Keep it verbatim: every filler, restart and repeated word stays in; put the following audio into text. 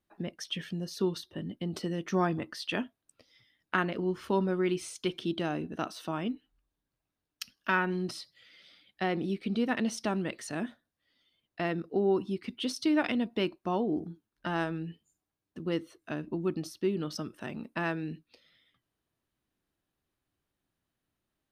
mixture from the saucepan into the dry mixture, and it will form a really sticky dough, but that's fine. And um, you can do that in a stand mixer, um, or you could just do that in a big bowl um, with a, a wooden spoon or something. Um,